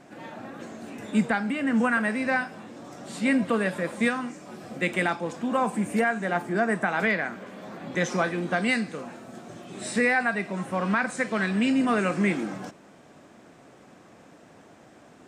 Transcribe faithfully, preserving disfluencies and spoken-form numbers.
Y también, en buena medida, siento decepción de que la postura oficial de la ciudad de Talavera, de su ayuntamiento, sea la de conformarse con el mínimo de los mínimos.